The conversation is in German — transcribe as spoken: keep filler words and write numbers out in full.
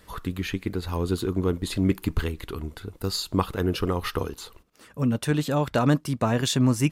auch die Geschicke des Hauses irgendwo ein bisschen mitgeprägt und das macht einen schon auch stolz. Und natürlich auch damit die bayerische Musik